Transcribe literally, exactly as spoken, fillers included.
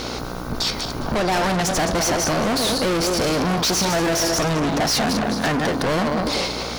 Hola, buenas tardes a todos. Este, muchísimas gracias por la invitación, ante todo.